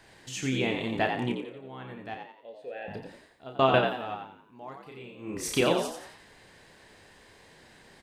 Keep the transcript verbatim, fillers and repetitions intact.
industry and in that new one, and that also had a lot of uh, marketing skills.